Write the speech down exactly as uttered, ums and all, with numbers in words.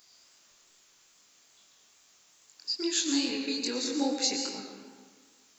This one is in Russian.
смешные видео с мопсиком